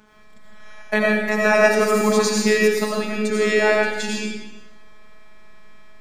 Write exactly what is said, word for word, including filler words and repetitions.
And, and that is what forces kids to link to A I teaching.